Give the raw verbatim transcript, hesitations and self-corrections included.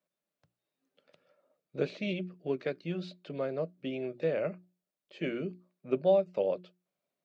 The sheep will get used to my not being there, too, the boy thought.